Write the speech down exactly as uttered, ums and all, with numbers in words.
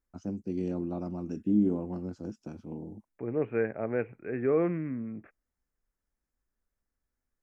a gente que hablara mal de ti o alguna cosa de estas? O... Pues no sé, a ver, eh, yo mm,